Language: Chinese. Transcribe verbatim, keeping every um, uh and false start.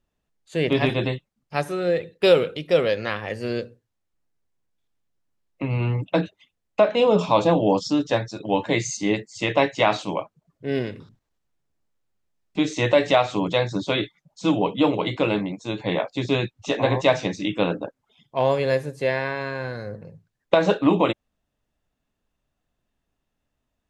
所以他是对对对对，他是个人一个人呐、还是嗯，呃，但因为好像我是这样子，我可以携携带家属啊，嗯就携带家属这样子，所以是我用我一个人名字可以啊，就是价那个价哦钱是一个人的。哦，原来是这样，但是如果你